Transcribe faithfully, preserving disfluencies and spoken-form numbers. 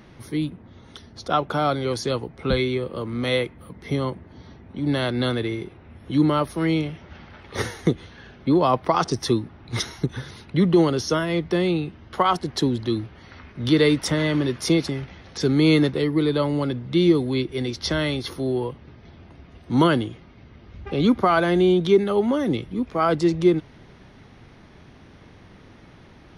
feet. Stop calling yourself a player, a Mac, a pimp. You not none of that. You, my friend, you are a prostitute. You doing the same thing prostitutes do. Get a time and attention to men that they really don't want to deal with in exchange for money. And you probably ain't even getting no money. You probably just getting